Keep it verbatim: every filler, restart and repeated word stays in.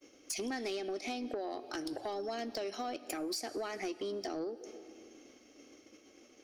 請問你有冇聽過銀礦灣對開九室灣喺邊度？